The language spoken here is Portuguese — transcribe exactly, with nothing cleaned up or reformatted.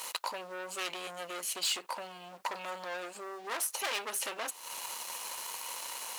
com o Wolverine, ele assiste com o meu noivo. Gostei, gostei bastante.